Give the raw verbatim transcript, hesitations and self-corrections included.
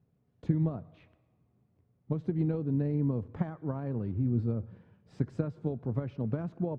too much. Most of you know the name of Pat Riley. He was a successful professional basketball